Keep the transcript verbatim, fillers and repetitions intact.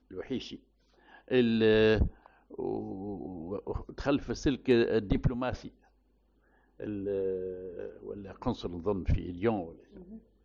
الوحيشي ودخل في السلك الدبلوماسي ولا قنصل نظن في ليون ولا